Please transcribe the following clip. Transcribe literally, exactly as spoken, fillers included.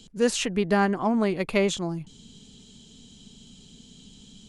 This should be done only occasionally.